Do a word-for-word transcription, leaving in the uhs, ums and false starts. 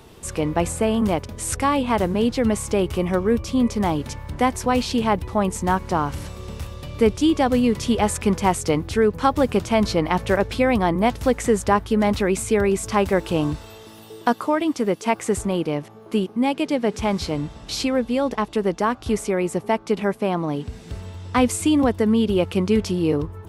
by saying that Sky had a major mistake in her routine tonight, that's why she had points knocked off. The D W T S contestant drew public attention after appearing on Netflix's documentary series Tiger King. According to the Texas native, the negative attention she revealed after the docuseries affected her family. "I've seen what the media can do to you.